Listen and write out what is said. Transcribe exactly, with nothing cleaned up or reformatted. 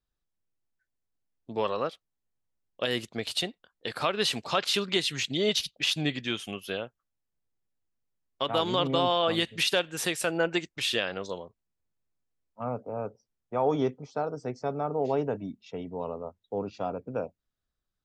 bu aralar Ay'a gitmek için. E kardeşim kaç yıl geçmiş? Niye hiç gitmiş şimdi gidiyorsunuz ya? Ya Adamlar bilmiyorum ki daha kanka. yetmişlerde seksenlerde gitmiş yani o zaman. Evet, evet. Ya o yetmişlerde seksenlerde olayı da bir şey bu arada. Soru işareti de.